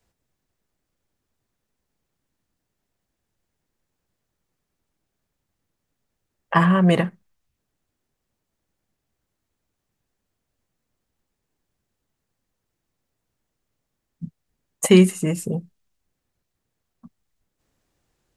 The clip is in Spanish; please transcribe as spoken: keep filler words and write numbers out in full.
Ah, mira. Sí, sí, sí, sí.